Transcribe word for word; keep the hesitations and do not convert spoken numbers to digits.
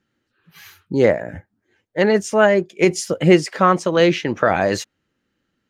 Yeah, and it's like it's his consolation prize